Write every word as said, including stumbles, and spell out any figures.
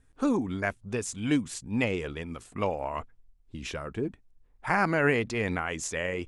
"Who left this loose nail in the floor?" he shouted. "Hammer it in, I say,